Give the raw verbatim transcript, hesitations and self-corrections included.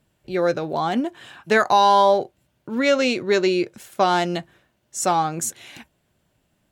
You're the One. They're all really, really fun songs.